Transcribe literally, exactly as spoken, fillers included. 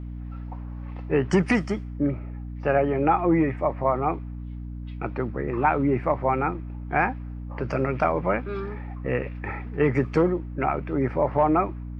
E dipiti tera yo na uye fa fa no na tu pe na uye fa fa no eh tu tano ta o pa e e que tu na tu uye fa fa no